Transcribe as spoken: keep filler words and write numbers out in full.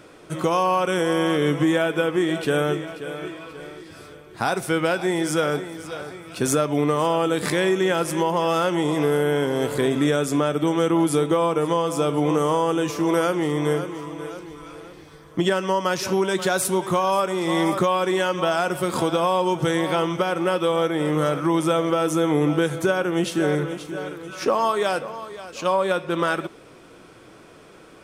کار بیادبی کرد، حرف بدی زد که زبون حال خیلی از ماها همینه، خیلی از مردم روزگار ما زبون حالشون همینه. میگن ما مشغول کسب و کاریم، کاری هم به حرف خدا و پیغمبر نداریم، هر روزم وضعمون بهتر میشه. شاید شاید به مردم